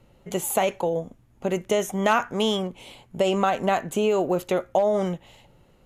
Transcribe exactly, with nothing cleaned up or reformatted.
the cycle, but it does not mean they might not deal with their own